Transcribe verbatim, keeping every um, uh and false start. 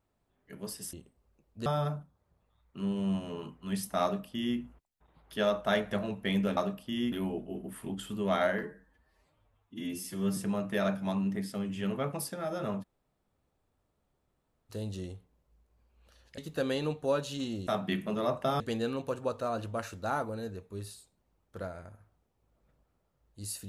Eu vou ser assim, tá no, no estado que, que ela está interrompendo ali, que o, o, o fluxo do ar. E se você manter ela com manutenção em dia, não vai acontecer nada, não. Entendi. É que também não pode, Saber quando ela tá. dependendo, não pode botar ela debaixo d'água, né? Depois pra esfriar.